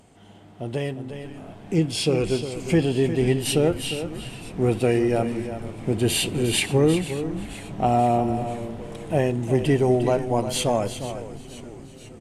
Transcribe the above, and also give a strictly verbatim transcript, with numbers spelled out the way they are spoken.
And then inserted, fitted into inserts with the um, with this, this screw, um, and we did all that one side.